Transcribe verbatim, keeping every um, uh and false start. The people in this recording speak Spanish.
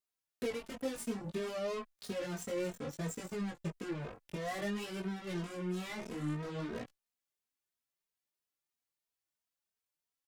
Pero ¿qué tal si yo quiero hacer eso? O sea, si es un objetivo, quedarme en una línea y no volver.